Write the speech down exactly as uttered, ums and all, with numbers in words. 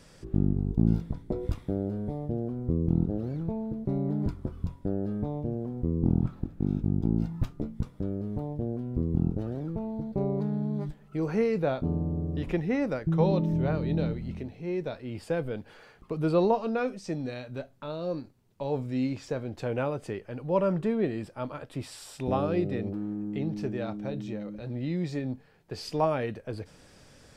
You'll hear that, you can hear that chord throughout, you know, you can hear that E seven, but there's a lot of notes in there that aren't of the E seven tonality, and what I'm doing is I'm actually sliding into the arpeggio and using the slide as a